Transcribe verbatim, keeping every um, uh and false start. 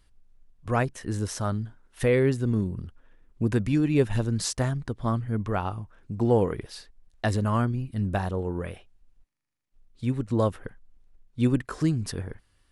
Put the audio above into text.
Bright is the sun, fair is the moon, with the beauty of heaven stamped upon her brow, glorious as an army in battle array. You would love her, you would cling to her,